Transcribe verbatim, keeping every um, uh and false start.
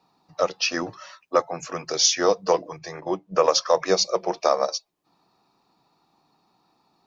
Arxiu la confrontació del contingut de les còpies aportades.